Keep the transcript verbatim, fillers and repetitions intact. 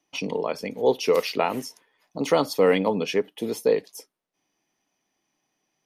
nationalizing all church lands and transferring ownership to the state.